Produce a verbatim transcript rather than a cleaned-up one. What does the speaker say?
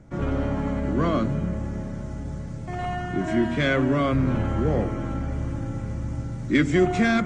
Run. If you can't run, walk. If you can't